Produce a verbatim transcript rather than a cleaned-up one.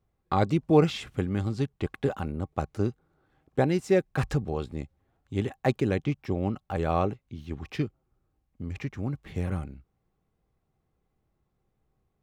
آدی پورش فلمہ ہٕنٛزٕ ٹکٹہٕ اننہٕ پتہٕ پینے ژےٚ کتھٕ بوزنہِ ییٚلہ اکہ لٹہ چون عیال یہ وٕچھ۔ مےٚ چھ چون پھیران۔